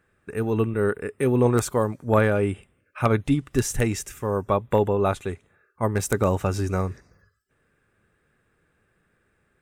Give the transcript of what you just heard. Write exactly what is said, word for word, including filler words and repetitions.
it will under it will underscore why I have a deep distaste for Bob, Bobo Lashley, or Mister Golf as he's known.